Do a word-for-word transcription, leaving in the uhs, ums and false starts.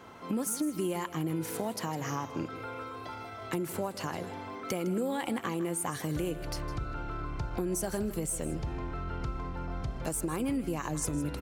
müssen wir einen Vorteil haben. Ein Vorteil, der nur in einer Sache liegt: unserem Wissen. Was meinen wir also mit